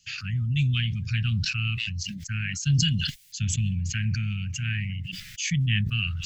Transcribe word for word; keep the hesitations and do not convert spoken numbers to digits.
还有另外一个拍档，他本身在深圳的，所以说我们三个在去年吧